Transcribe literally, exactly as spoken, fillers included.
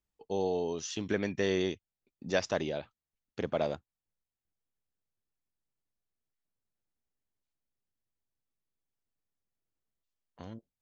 o simplemente ya estaría preparada? Ah.